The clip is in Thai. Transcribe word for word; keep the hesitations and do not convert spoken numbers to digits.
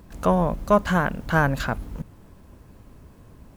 ก็ก็ทานทานครับ